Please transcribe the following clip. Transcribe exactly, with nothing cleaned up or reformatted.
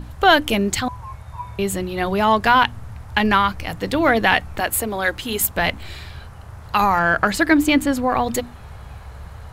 book and tell and you know we all got a knock at the door, that that similar piece, but our our circumstances were all different.